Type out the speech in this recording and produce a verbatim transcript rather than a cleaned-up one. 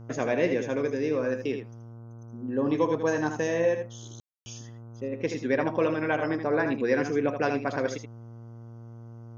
saber ellos, ¿sabes lo que te digo? Es decir, lo único que pueden hacer es que si tuviéramos por lo menos la herramienta online y pudieran subir los plugins para saber si